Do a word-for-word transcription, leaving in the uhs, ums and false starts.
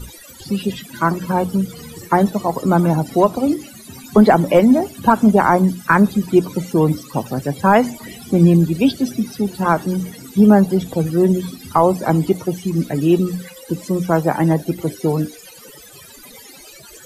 psychische Krankheiten einfach auch immer mehr hervorbringt. Und am Ende packen wir einen Antidepressionskoffer. Das heißt, wir nehmen die wichtigsten Zutaten, die man sich persönlich aus einem depressiven Erleben bzw. einer Depression